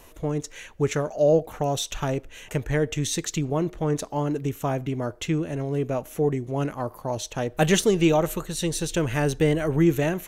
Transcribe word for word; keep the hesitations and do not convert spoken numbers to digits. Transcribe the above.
points, which are all cross type, compared to sixty-one points on the five D Mark two, and only about forty-one are cross type. Additionally, the autofocusing system has been revamped